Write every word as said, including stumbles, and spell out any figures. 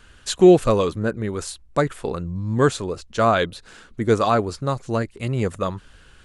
Schoolfellows met me with spiteful and merciless jibes because I was not like any of them.